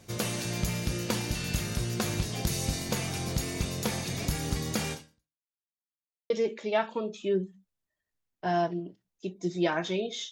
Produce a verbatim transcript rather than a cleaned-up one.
Criar conteúdo um, tipo de viagens.